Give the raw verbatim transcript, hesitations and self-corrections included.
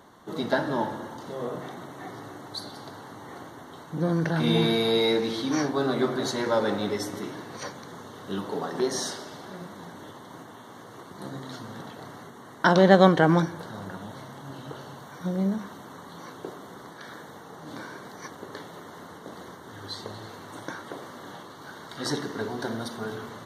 Titán no. Don Ramón. Eh, dijimos, bueno, yo pensé va a venir este, el Loco Valdés. A ver a Don Ramón. A don Ramón. ¿No vino? Es el que preguntan más por él.